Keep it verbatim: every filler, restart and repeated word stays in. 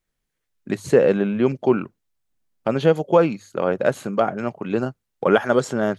للسائل اليوم كله. فانا شايفه كويس لو هيتقسم بقى علينا كلنا، ولا احنا بس اللي